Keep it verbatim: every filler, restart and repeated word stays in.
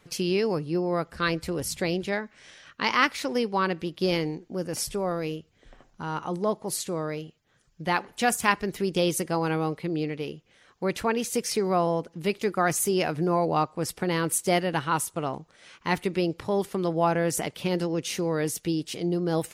to you or you were kind to a stranger. I actually want to begin with a story, uh, a local story that just happened three days ago in our own community, where twenty-six-year-old Victor Garcia of Norwalk was pronounced dead at a hospital after being pulled from the waters at Candlewood Shores Beach in New Milford